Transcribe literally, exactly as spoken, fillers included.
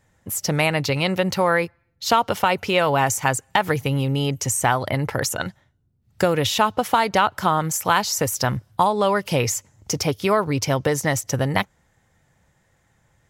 To managing inventory, Shopify P O S has everything you need to sell in person. Go to shopify.com slash system, all lowercase, to take your retail business to the next.